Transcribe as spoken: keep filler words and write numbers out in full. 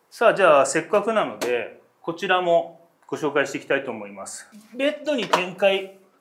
さあじゃあせっかくなのでこちらもご紹介していきたいと思います。ベッドに展開